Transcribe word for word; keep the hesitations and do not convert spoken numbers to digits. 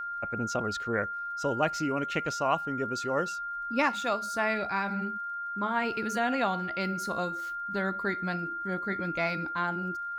happened in Summer's career. So Lexi, you want to kick us off and give us yours? Yeah, sure. So um, my it was early on in sort of the recruitment recruitment game, and